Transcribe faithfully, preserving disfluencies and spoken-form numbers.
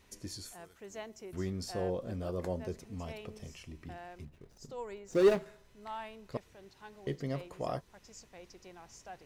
This is uh, presented, we saw uh, another one that might potentially be um, interesting. Stories so yeah, nine different Hungarian games participated in our study.